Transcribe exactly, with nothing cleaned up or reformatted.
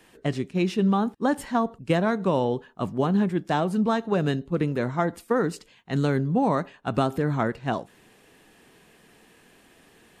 Education Month, let's help get our goal of one hundred thousand Black women putting their hearts first and learn more about their heart health.